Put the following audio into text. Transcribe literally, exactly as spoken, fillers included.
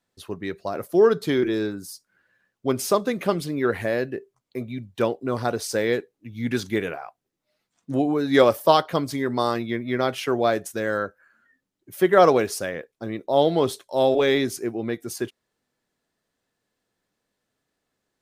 would be applied. A fortitude is when something comes in your head and you don't know how to say it, you just get it out. You know, a thought comes in your mind, you're, you're not sure why it's there. Figure out a way to say it. I mean, almost always it will make the situation